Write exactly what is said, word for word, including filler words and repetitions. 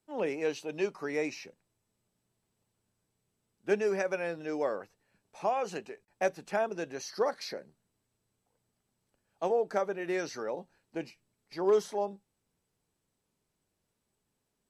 only is the new creation, the new heaven and the new earth, posited at the time of the destruction of Old Covenant Israel, the Jerusalem